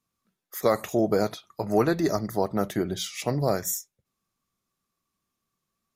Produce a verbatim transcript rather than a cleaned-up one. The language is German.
fragt Robert, obwohl er die Antwort natürlich schon weiß.